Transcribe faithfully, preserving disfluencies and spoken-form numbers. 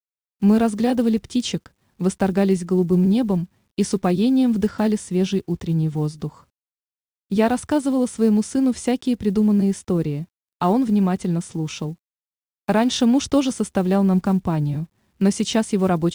Мы разглядывали птичек, восторгались голубым небом и с упоением вдыхали свежий утренний воздух. Я рассказывала своему сыну всякие придуманные истории, а он внимательно слушал. Раньше муж тоже составлял нам компанию, но сейчас его рабочий